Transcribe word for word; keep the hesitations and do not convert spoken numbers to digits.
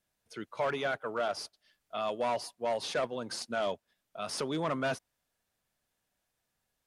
through cardiac arrest uh, while while shoveling snow. Uh, so we want to mess